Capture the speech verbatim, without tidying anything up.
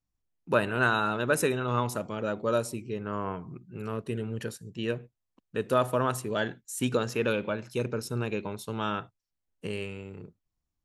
Bueno, nada, me parece que no nos vamos a poner de acuerdo, así que no, no tiene mucho sentido. De todas formas, igual sí considero que cualquier persona que consuma eh,